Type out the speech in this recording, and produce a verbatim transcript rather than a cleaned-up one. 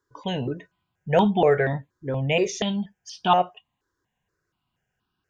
include no border, no nation, stop,